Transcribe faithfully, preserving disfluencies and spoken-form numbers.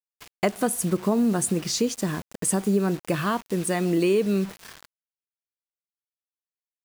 etwas zu bekommen, was eine Geschichte hat. Es hatte jemand gehabt in seinem Leben,